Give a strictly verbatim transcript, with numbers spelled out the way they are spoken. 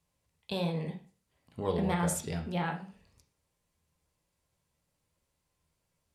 in World of Warcraft, yeah. Yeah.